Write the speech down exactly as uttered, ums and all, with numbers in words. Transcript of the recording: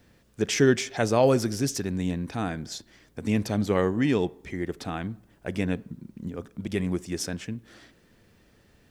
The church has always existed in the end times, that the end times are a real period of time, again, you know, beginning with the ascension.